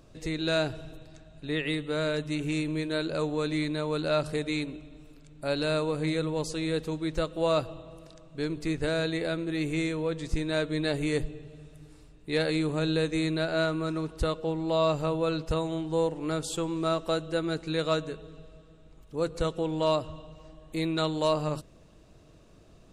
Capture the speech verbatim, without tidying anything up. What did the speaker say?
الله لعباده من الأولين والآخرين، ألا وهي الوصية بتقواه بامتثال أمره واجتناب نهيه. يا أيها الذين آمنوا اتقوا الله ولتنظر نفس ما قدمت لغد واتقوا الله إن الله